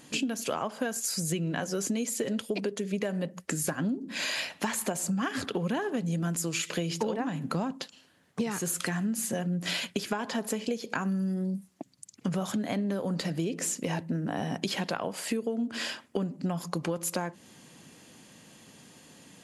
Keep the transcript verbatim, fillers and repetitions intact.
dass du aufhörst zu singen. Also das nächste Intro bitte wieder mit Gesang. Was das macht, oder? Wenn jemand so spricht. Oder? Oh mein Gott. Ja. Das ist ganz, ähm, ich war tatsächlich am Wochenende unterwegs. Wir hatten, äh, ich hatte Aufführung und noch Geburtstag